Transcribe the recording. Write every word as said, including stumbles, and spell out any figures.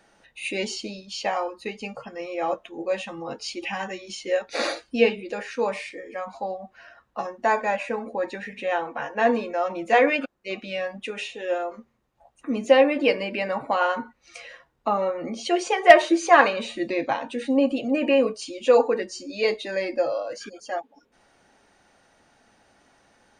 学习一下，我最近可能也要读个什么其他的一些业余的硕士，然后嗯，大概生活就是这样吧。那你呢？你在瑞典那边，就是你在瑞典那边的话，嗯，就现在是夏令时对吧？就是内地那边有极昼或者极夜之类的现象吗？